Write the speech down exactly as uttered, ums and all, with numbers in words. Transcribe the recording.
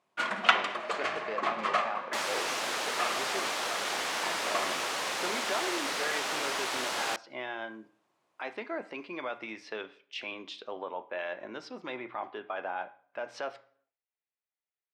Just a bit on the account. So we've done various similar things in the past, and I think our thinking about these have changed a little bit. And this was maybe prompted by that that Seth